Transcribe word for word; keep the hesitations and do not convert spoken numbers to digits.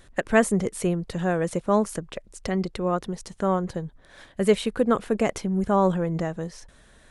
At present it seemed to her as if all subjects tended towards Mister Thornton, as if she could not forget him with all her endeavours.